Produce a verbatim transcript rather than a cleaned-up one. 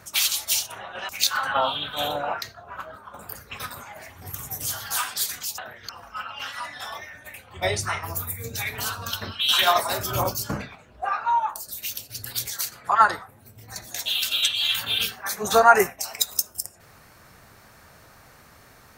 Onari. Who's Onari?